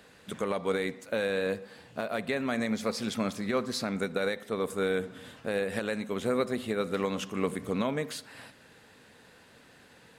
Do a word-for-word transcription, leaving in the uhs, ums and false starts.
To collaborate. Uh, again, my name is Vasilis Monastigiotis. I'm the director of the uh, Hellenic Observatory here at the London School of Economics.